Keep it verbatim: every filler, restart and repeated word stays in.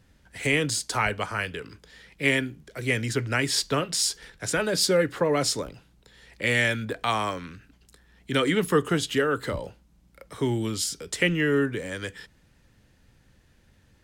hands tied behind him. And again, these are nice stunts. That's not necessarily pro wrestling. And, um, you know, even for Chris Jericho, who was tenured and